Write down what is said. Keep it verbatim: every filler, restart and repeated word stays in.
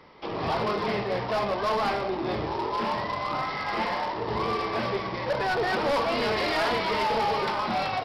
I want to be in there and tell them to low ride on these niggas. What the hell is that?